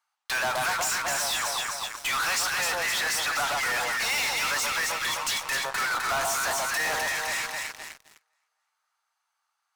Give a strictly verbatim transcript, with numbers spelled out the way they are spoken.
de la vaccination, du respect des gestes barrières et du respect d'outils tels que le pass sanitaire.